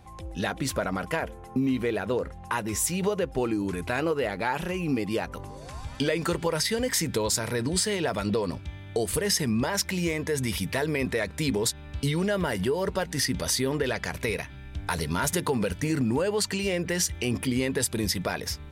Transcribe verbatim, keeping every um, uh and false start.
lápiz para marcar, nivelador, adhesivo de poliuretano de agarre inmediato. La incorporación exitosa reduce el abandono, ofrece más clientes digitalmente activos y una mayor participación de la cartera, además de convertir nuevos clientes en clientes principales.